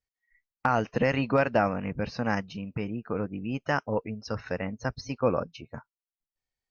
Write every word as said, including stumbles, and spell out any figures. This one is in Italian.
Altre riguardavano i personaggi in pericolo di vita o in sofferenza psicologica.